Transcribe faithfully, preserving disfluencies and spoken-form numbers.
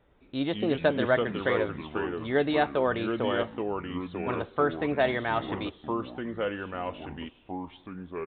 You just you need just to set the record straight. Of, you're the authority you're source. The authority source. One of the first things out of your mouth should be. First things out of your mouth should be. First things out.